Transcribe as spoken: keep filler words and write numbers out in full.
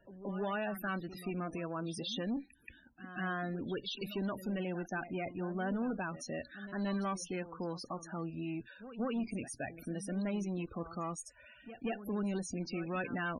why I founded the Female D I Y Musician, and which, if you're not familiar with that yet, you'll learn all about it. And then lastly, of course, I'll tell you what you can expect from this amazing new podcast. Yep, the one you're listening to right now.